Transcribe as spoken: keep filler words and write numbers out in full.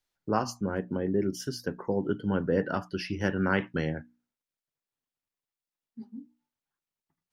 Last night my little sister crawled into my bed after she had a nightmare.